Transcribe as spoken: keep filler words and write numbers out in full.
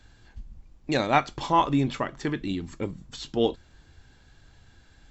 You know, that's part of the interactivity of, of sport.